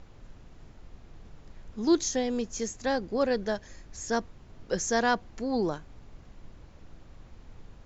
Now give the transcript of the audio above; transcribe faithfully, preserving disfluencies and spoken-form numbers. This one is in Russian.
лучшая медсестра города сарапула